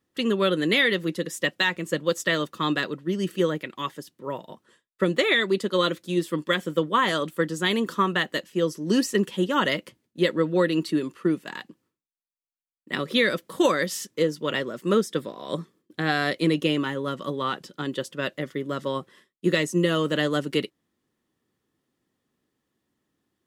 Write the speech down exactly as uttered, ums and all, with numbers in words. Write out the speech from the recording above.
putting the world in the narrative, we took a step back and said, what style of combat would really feel like an office brawl? From there, we took a lot of cues from Breath of the Wild for designing combat that feels loose and chaotic, yet rewarding to improve at. Now here, of course, is what I love most of all. Uh, in a game I love a lot on just about every level. You guys know that I love a good